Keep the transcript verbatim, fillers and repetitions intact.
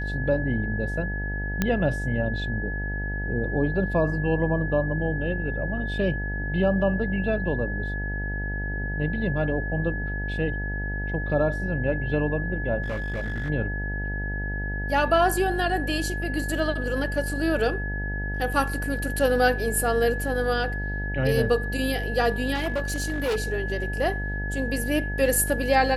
Şimdi ben de yiyeyim desen yiyemezsin yani şimdi. E, o yüzden fazla zorlamanın da anlamı olmayabilir ama şey bir yandan da güzel de olabilir. Ne bileyim hani o konuda şey çok kararsızım ya güzel olabilir galiba yani bilmiyorum. Ya bazı yönlerden değişik ve güzel olabilir. Ona katılıyorum. Yani farklı kültür tanımak, insanları tanımak, e, Aynen. bak dünya ya dünyaya bakış açın değişir öncelikle. Çünkü biz hep böyle stabil yerler